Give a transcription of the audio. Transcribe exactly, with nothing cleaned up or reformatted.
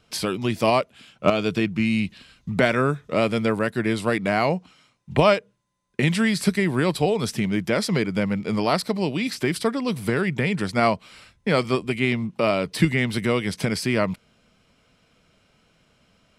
certainly thought uh, that they'd be better uh, than their record is right now. But injuries took a real toll on this team. They decimated them. And in the last couple of weeks, they've started to look very dangerous. Now, you know, the, the game uh, two games ago against Tennessee, I'm